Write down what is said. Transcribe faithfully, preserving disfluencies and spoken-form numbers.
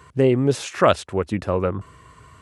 They mistrust what you tell them.